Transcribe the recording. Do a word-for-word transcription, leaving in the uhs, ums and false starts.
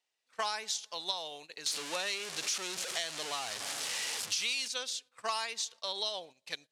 Christ alone is the way, the truth, and the life. Jesus Christ alone can